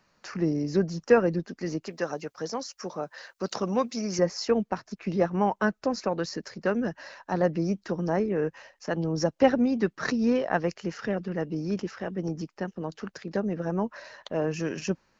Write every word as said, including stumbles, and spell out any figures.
tous les auditeurs et de toutes les équipes de Radio Présence pour euh, votre mobilisation particulièrement intense lors de ce Triduum à l'abbaye de Tournaille. Euh, ça nous a permis de prier avec les frères de l'abbaye, les frères bénédictins pendant tout le Triduum et vraiment, euh, je, je